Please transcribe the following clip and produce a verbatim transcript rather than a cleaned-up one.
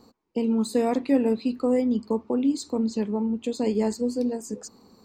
El Museo Arqueológico de Nicópolis conserva muchos hallazgos de las excavaciones.